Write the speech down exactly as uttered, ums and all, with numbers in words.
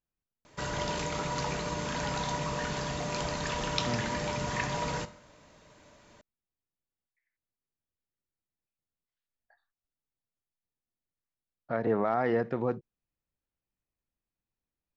अरे वाह, यह तो बहुत